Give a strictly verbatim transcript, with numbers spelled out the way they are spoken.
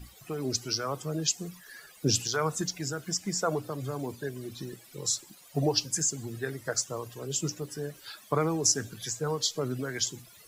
Той унищожава това нещо, унищожава всички записки и само там двама от неговите помощници са го видели как става това нещо, защото се, правилно се е притеснявал, че това веднага ще